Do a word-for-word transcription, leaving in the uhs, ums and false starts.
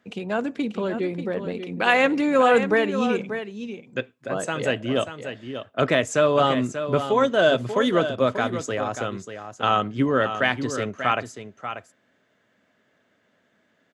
making. Other people are doing bread making, but I am doing a lot of bread eating. Bread eating. That, that but, sounds yeah, ideal. That sounds yeah. ideal. Okay, so um, okay, so, before the before, before you wrote the book, obviously awesome. Um, you were a practicing product.